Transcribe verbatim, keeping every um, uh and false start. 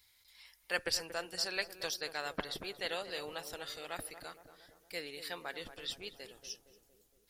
Representantes electos de cada presbítero de una zona geográfica, que dirigen varios presbíteros.